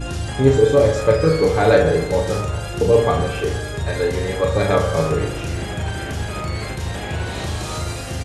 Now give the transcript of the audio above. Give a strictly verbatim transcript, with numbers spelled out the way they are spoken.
He is also expected to highlight the importance of global partnership and the universal health coverage.